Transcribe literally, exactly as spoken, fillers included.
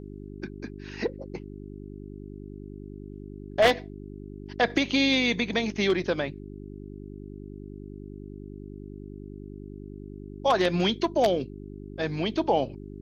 É, é pique Big Bang Theory também. Olha, é muito bom. É muito bom.